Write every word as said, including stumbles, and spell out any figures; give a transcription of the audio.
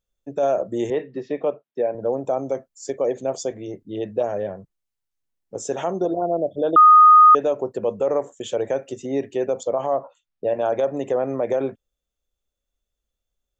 انت بيهد ثقة، يعني لو انت عندك ثقة ايه في نفسك ي- يهدها يعني. بس الحمد لله انا أنا خلال كده كنت بتدرب في شركات كتير كده بصراحة. يعني عجبني كمان مجال